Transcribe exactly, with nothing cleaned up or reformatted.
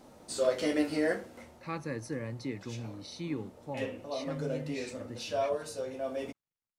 So I came in here. 他在自然界中以稀有矿物羟铟石的形式。